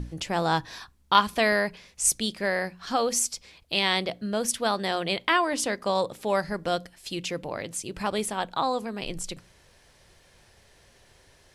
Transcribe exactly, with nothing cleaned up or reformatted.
Trella, author, speaker, host, and most well known in our circle for her book, Future Boards. You probably saw it all over my Instagram.